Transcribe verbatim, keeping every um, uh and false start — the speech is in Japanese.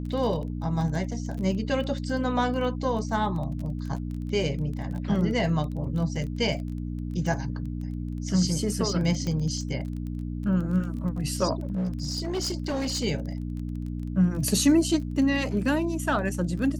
と、あ、まあ大体さ、ネギトロと普通のマグロとサーモンを買って、みたいな感じで、うん、まあこう乗せていただくみたいな。寿司、寿司飯にして。うんうん、美味しそう。寿司飯って美味しいよね。うん、寿司飯ってね、意外にさ、あれさ、自分で